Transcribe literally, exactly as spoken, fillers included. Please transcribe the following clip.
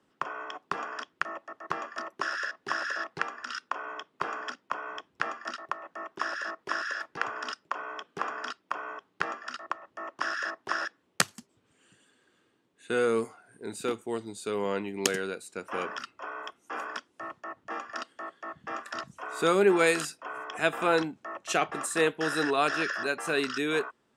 So, and so forth and so on. You can layer that stuff up. So anyways, have fun chopping samples in Logic. That's how you do it.